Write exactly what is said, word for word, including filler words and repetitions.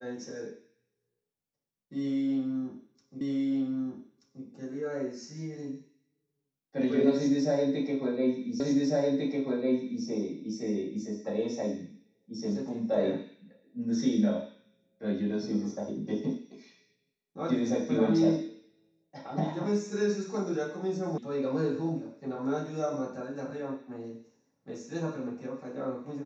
el C D. Y, y, y ¿qué le iba a decir? Pero pues, yo no soy de esa gente que juega y, y soy de esa gente que juega y, y se y se y se estresa y, y se empunta y sí, no. Pero yo no soy de esa gente. No, yo desactivo el chat. A mí yo me estreso es cuando ya comienza un, digamos, el jungla, que no me ayuda a matar el de arriba, me, me estresa, pero me quedo callado.